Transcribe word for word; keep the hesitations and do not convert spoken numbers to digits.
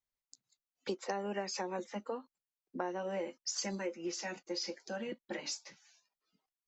Pitzadura zabaltzeko badaude zenbait gizarte sektore prest.